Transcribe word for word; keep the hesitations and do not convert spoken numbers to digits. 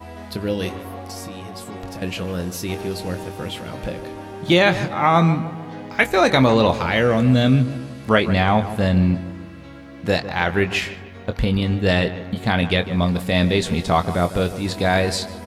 to really see his full potential and see if he was worth the first round pick. Yeah, um, I feel like I'm a little higher on them right, right now, now than the average opinion that you kind of get among the fan base when you talk about both these guys.